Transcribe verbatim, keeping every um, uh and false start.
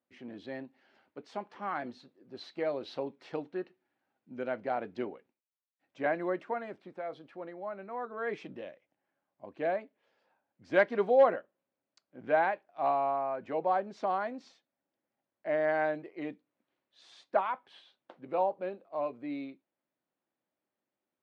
is in, but sometimes the scale is so tilted that I've got to do it. January twentieth, two thousand twenty-one, Inauguration Day. Okay? Executive order that uh, Joe Biden signs, and it stops development of the